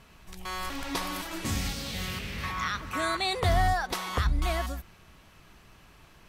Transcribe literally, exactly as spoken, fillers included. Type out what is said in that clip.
I'm coming up. I'm never